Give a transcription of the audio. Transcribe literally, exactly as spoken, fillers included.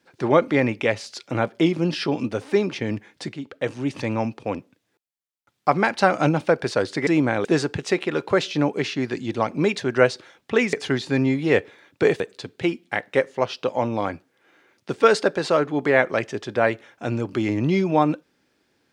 There won't be any guests, and I've even shortened the theme tune to keep everything on point. I've mapped out enough episodes to get email. If there's a particular question or issue that you'd like me to address, please get through to the new year. But if it to pete at getflushed dot online. The first episode will be out later today, and there'll be a new one